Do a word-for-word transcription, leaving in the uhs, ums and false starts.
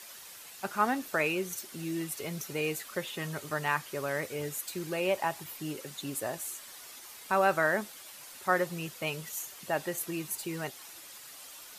A common phrase used in today's Christian vernacular is to lay it at the feet of Jesus. However, part of me thinks that this leads to an